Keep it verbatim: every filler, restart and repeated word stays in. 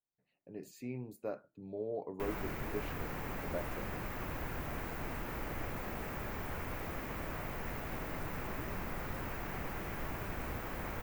And it seems that the more aerobic conditioning, the better.